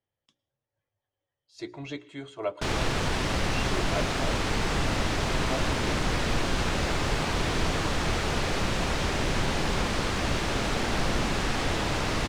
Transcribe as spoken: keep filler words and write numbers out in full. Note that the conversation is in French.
Ces conjectures sur la présence de clichés allemands sont confirmées.